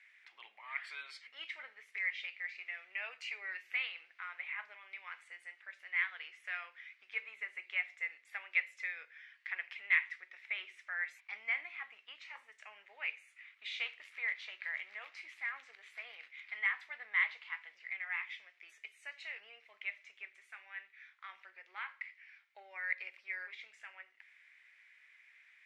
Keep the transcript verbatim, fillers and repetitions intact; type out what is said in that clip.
little boxes. Each one of the spirit shakers, you know, no two are the same. Um, they have little nuances and personality. So you give these as a gift and someone gets to kind of connect with the face first. And then they have the, each has its own voice. You shake the spirit shaker and no two sounds are the same. And that's where the magic happens, your interaction with these. It's such a meaningful gift to give to someone um, for good luck, or if you're wishing someone